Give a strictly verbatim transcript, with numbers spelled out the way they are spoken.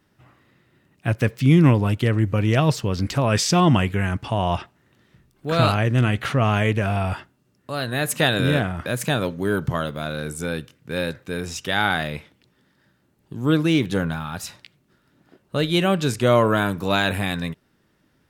at the funeral like everybody else was until I saw my grandpa well, cry. Then I cried. Uh, well, and that's kind of the, yeah. that's kind of the weird part about it is like that this guy, relieved or not, like you don't just go around glad handing